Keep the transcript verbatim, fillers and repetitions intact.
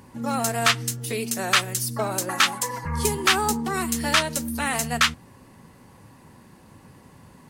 Water, treat her and spoil her. You know I had to find that.